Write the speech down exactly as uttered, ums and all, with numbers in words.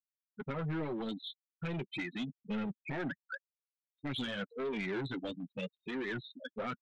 Guitar Hero was kind of cheesy and charming, especially in its early years. It wasn't self-serious like rock